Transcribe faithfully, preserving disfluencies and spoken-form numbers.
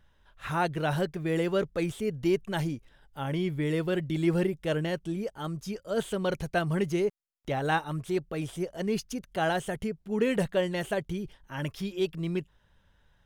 हा ग्राहक वेळेवर पैसे देत नाही आणि वेळेवर डिलिव्हरी करण्यातली आमची असमर्थता म्हणजे त्याला आमचे पैसे अनिश्चित काळासाठी पुढे ढकलण्यासाठी आणखी एक निमित्त.